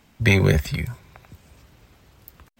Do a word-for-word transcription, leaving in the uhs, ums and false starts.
be with you.